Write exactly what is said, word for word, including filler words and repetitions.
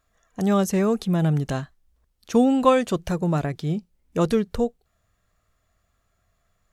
안녕하세요. 김하나입니다. 좋은 걸 좋다고 말하기, 여둘톡.